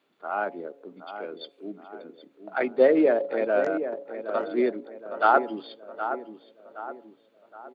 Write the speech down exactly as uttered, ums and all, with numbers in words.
políticas públicas. A ideia era trazer dados, dados, dados